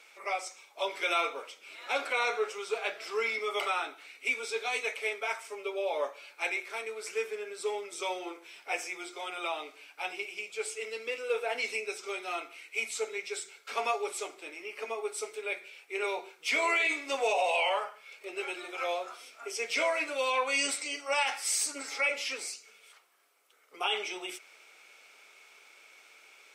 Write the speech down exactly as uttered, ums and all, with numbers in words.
across Uncle Albert. Uncle Albert was a dream of a man. He was a guy that came back from the war and he kind of was living in his own zone as he was going along, and he, he just, in the middle of anything that's going on, he'd suddenly just come out with something, and he'd come out with something like, you know, during the war, in the middle of it all, he said, during the war we used to eat rats in the trenches. Mind you, we